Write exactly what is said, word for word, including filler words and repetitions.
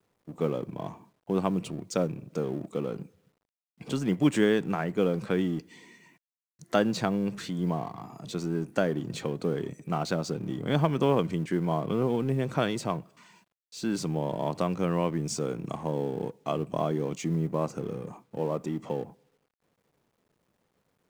五个人吗？或者他们主战的五个人，就是你不觉得哪一个人可以单枪匹马，就是带领球队拿下胜利？因为他们都很平均嘛。我那天看了一场是什么、哦、Duncan Robinson， 然后 Adebayo、Jimmy Butler、Oladipo，